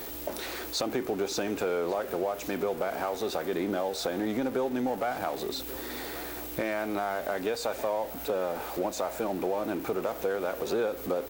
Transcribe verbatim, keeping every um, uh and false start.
Some people just seem to like to watch me build bat houses. I get emails saying, are you going to build any more bat houses? And I, I guess I thought uh, once I filmed one and put it up there, that was it. But